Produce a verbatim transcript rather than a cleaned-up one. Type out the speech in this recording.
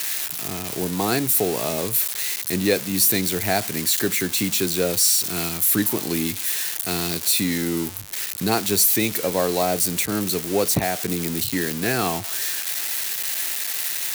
uh, or mindful of, and yet these things are happening. Scripture teaches us uh, frequently uh, to not just think of our lives in terms of what's happening in the here and now,